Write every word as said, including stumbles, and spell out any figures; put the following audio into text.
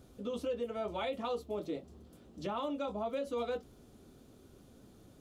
दूसरे दिन वह व्हाइट हाउस पहुंचे, जहां उनका भव्य स्वागत